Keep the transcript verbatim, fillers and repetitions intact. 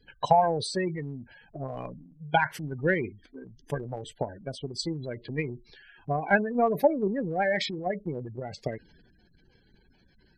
Carl Sagan uh, back from the grave, for the most part. That's what it seems like to me. Uh, and, you know, the funny thing is, I actually like Neil deGrasse Tyson.